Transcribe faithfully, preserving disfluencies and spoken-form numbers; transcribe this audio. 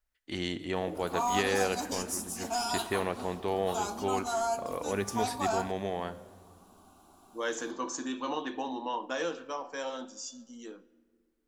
et et on boit de la bière et puis on joue des jeux de société en attendant, on rigole. Heu, honnêtement, c'est des bons moments, hein. Ouais, c'est des, c'est des- vraiment des bons moments. D'ailleurs, je vais en faire un d'ici. euh,